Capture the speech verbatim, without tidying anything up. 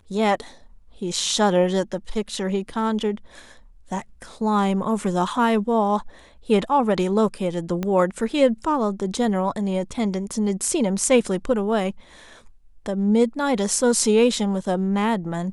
Yet he shuddered at the picture he conjured. That climb over the high wall. He had already located the ward, for he had followed the general and the attendants and had seen him safely put away. The midnight association with a madman.